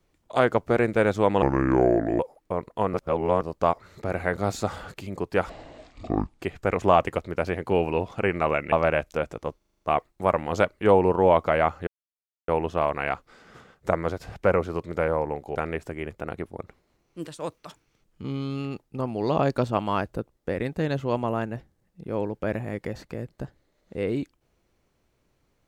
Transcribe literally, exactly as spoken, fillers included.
aika perinteinen suomalainen joulu. On, on, joulu on tota, perheen kanssa kinkut ja kaikki peruslaatikot, mitä siihen kuuluu rinnalle, niin on vedetty, että tota, varmaan se jouluruoka ja joulusauna ja tämmöiset perusjutut, mitä jouluun kuuluu. Tän niistä kiinni tänäkin vuonna. Mitäs Otto? Mm, no mulla on aika sama, että perinteinen suomalainen jouluperheen kesken, että ei